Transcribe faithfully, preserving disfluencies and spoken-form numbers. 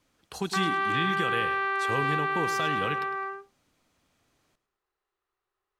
토지 일결에 정해놓고 쌀 열